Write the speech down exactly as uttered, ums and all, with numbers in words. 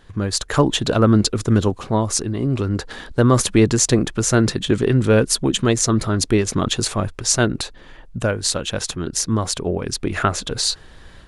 most cultured element of the middle class in England, there must be a distinct percentage of inverts, which may sometimes be as much as five percent, though such estimates must always be hazardous.